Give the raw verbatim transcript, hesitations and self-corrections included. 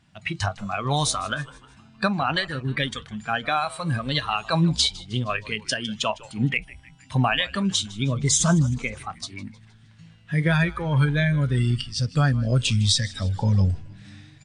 Peter 同埋 Rosa 咧，今晚咧就會繼續同大家分享一下金池以外嘅製作點滴，同埋咧金池以外嘅新嘅發展。係嘅，喺過去咧，我哋其實都係摸住石頭過路。